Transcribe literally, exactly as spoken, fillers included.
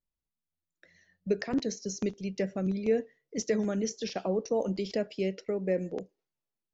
Bekanntestes Mitglied der Familie ist der humanistische Autor und Dichter Pietro Bembo.